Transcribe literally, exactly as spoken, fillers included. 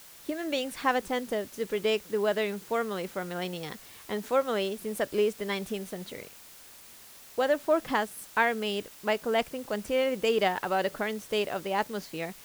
Human beings have attempted to predict the weather informally for millennia, and formally since at least the nineteenth century. Weather forecasts are made by collecting quantitative data about the current state of the atmosphere